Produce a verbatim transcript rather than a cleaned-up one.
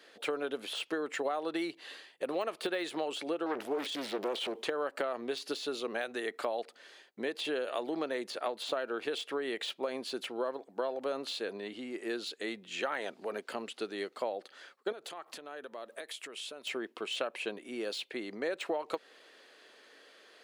alternative spirituality, and one of today's most literate voices of esoterica, mysticism, and the occult. Mitch uh, illuminates outsider history, explains its re- relevance, and he is a giant when it comes to the occult. We're going to talk tonight about extrasensory perception, E S P. Mitch, welcome.